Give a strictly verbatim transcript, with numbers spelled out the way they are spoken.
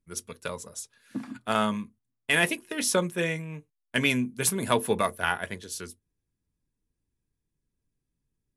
this book tells us. Um, and I think there's something, I mean, there's something helpful about that. I think just as